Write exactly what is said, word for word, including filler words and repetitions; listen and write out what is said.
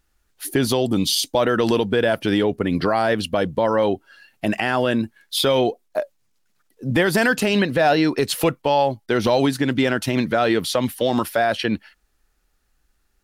fizzled and sputtered a little bit after the opening drives by Burrow and Allen. So uh, there's entertainment value. It's football. There's always going to be entertainment value of some form or fashion.